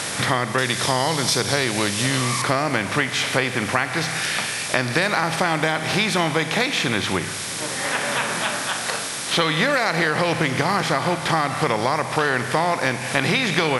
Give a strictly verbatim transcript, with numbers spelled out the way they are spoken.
Todd Brady called and said, hey, will you come and preach Faith in Practice? And then I found out he's on vacation this week. So you're out here hoping, gosh, I hope Todd put a lot of prayer and thought, and, and he's going,